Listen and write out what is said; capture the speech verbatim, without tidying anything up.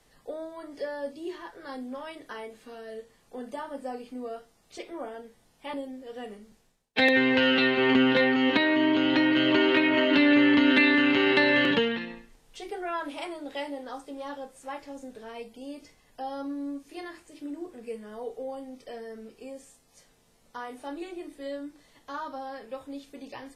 Und äh, die hatten einen neuen Einfall. Und damit sage ich nur, Chicken Run, Hennen rennen. Chicken Run, Hennen rennen aus dem Jahre zweitausenddrei geht ähm, vierundachtzig Minuten genau und ähm, ist ein Familienfilm, aber doch nicht für die ganz